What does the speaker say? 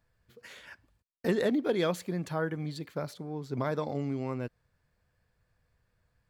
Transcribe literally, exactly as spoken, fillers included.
Anybody else getting tired of music festivals? Am I the only one that